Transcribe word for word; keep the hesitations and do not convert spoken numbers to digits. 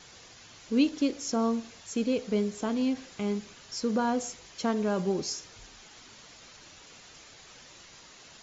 Wee Kit Song, Sidek Bin Saniff and Subhas Chandra Bose.